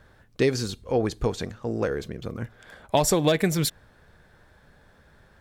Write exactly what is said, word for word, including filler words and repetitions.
Davis is always posting hilarious memes on there. Also, like and subscribe.